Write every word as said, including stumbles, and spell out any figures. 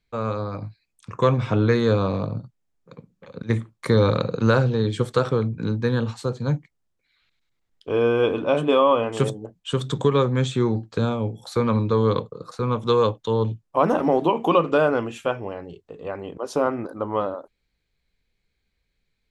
آه، الكرة المحلية ليك، آه، الأهلي. شفت آخر الدنيا اللي حصلت هناك؟ آه الأهلي اه شفت يعني. شفت كولر مشي وبتاع، وخسرنا من دوري خسرنا في دوري أبطال. هو أنا موضوع كولر ده أنا مش فاهمه، يعني يعني مثلا لما